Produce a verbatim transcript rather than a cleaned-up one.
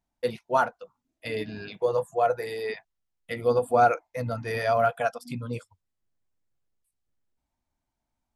el cuarto, el God of War de, el God of War en donde ahora Kratos tiene un hijo.